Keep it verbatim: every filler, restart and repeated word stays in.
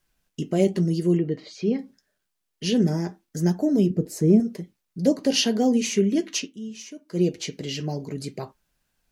И поэтому его любят все – жена, знакомые и пациенты. Доктор шагал еще легче и еще крепче прижимал к груди Пако.